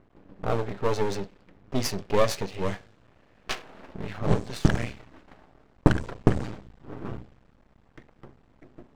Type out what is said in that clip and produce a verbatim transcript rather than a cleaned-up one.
Maybe because there was a decent gasket here. Let me hold it this way.